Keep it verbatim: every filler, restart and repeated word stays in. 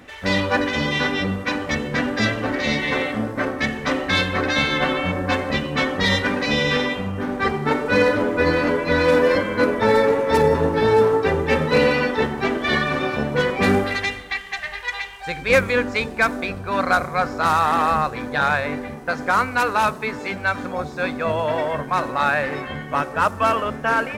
Wer will sich a figura saliai, das kann alla bis in am smusse jor malai. Vagabaluta li